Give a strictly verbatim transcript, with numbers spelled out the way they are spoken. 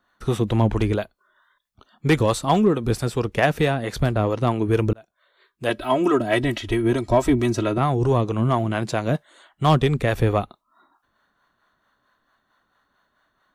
சுத்தமாக பிடிக்கல. பிகாஸ் அவங்களோட பிஸ்னஸ் ஒரு கேஃபேயாக எக்ஸ்பேண்ட் ஆகிறது அவங்க விரும்பலை. தட் அவங்களோட ஐடென்டிட்டி வெறும் காஃபி பீன்ஸில் தான் உருவாகணும்னு அவங்க நினச்சாங்க, நாட் இன் கேஃபேவா.